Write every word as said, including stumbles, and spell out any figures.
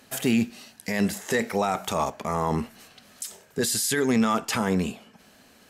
hefty and thick laptop. Um, this is certainly not tiny.